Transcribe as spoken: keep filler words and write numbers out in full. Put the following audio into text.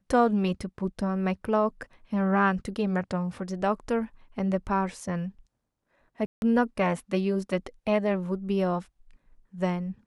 told me to put on my cloak and run to Gimmerton for the doctor and the parson. I could not guess the use that either would be of then.